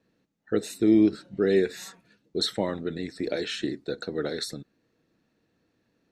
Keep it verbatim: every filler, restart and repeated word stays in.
Hrethúth Braith was formed beneath the ice sheet that covered Iceland.